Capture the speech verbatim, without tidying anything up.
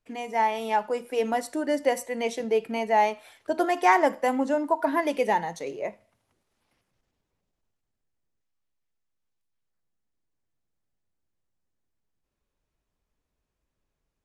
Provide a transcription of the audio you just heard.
देखने जाएं या कोई फेमस टूरिस्ट डेस्टिनेशन देखने जाएं, तो तुम्हें क्या लगता है मुझे उनको कहाँ लेके जाना चाहिए?